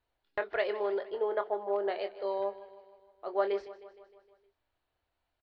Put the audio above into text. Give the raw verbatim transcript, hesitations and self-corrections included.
Siyempre imuna inuna ko muna ito, pagwalis